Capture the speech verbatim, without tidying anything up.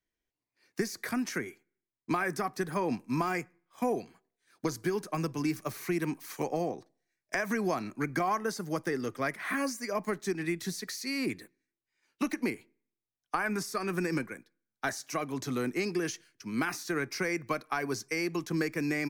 This country, my adopted home, my home, was built on the belief of freedom for all. Everyone, regardless of what they look like, has the opportunity to succeed. Look at me. I am the son of an immigrant. I struggled to learn English, to master a trade, but I was able to make a name